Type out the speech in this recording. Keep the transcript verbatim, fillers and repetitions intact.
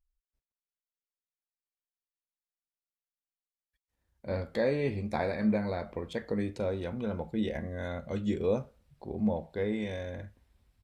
Ờ, cái hiện tại là em đang là project coordinator, giống như là một cái dạng ờ, ở giữa của một cái ờ,